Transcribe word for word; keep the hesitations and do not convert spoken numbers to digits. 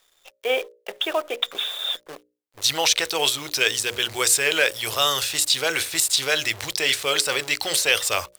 et pyrotechnie. Dimanche quatorze août, Isabelle Boissel, il y aura un festival, le Festival des Bouteilles Folles. Ça va être des concerts, ça.